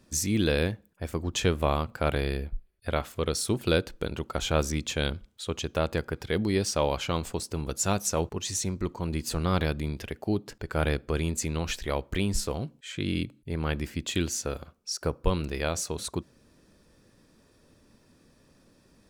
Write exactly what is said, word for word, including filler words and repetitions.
zile ai făcut ceva care era fără suflet, pentru că așa zice societatea că trebuie, sau așa am fost învățați, sau pur și simplu condiționarea din trecut pe care părinții noștri au prins-o și e mai dificil să scăpăm de ea, să o scut.